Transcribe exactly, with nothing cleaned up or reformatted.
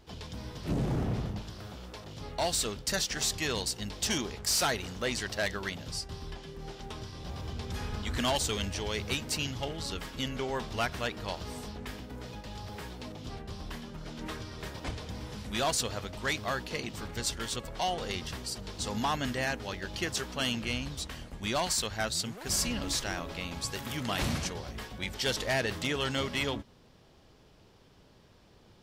Also, test your skills in two exciting laser tag arenas. You can also enjoy eighteen holes of indoor blacklight golf. We also have a great arcade for visitors of all ages, so mom and dad, while your kids are playing games, we also have some casino-style games that you might enjoy. We've just added Deal or No Deal.